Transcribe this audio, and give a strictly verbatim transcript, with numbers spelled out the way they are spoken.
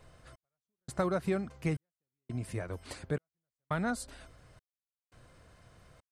restauración que ya se había iniciado. Pero hace unas semanas